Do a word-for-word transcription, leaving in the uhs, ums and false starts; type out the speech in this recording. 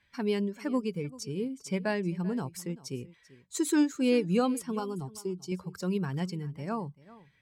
하면 회복이 될지, 재발 위험은 없을지, 수술 후에 위험 상황은 없을지 걱정이 많아지는데요.